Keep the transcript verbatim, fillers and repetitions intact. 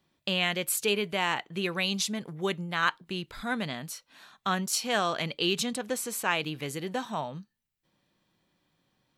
And it stated that the arrangement would not be permanent until an agent of the society visited the home,